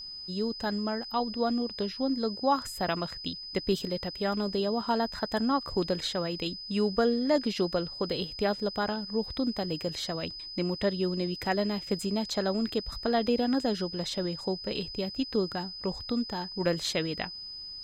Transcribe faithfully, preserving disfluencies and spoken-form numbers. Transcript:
یو تن مړ او دوه نور د ژوند له ګواښ سره مخ دي. د پیښې له ټپیانو د یو حالت خطرناک ښودل شوی دی. یو بل لږ ژوبل خو د احتیاط لپاره روغتون ته لیږل شوی. د موټر یو نوي کلنه ښځینه چلوونکې په خپله ډیره نه ده ژوبله شوې خو په احتیاطي توګه روغتون ته وړل شوې ده.